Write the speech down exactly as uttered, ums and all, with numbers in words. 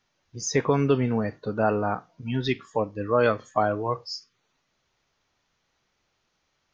Il secondo minuetto dalla "Music for the Royal Fireworks"